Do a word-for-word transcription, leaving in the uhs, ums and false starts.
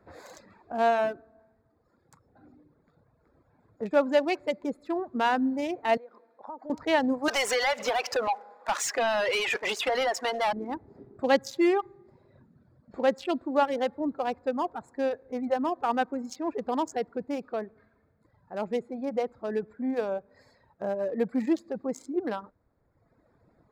Heu, je dois vous avouer que cette question m'a amenée à aller rencontrer à nouveau des élèves directement, parce que, et j'y suis allée la semaine dernière, pour être sûre, pour être sûre de pouvoir y répondre correctement, parce que, évidemment, par ma position, j'ai tendance à être côté école. Alors, je vais essayer d'être le plus, euh, euh, le plus juste possible.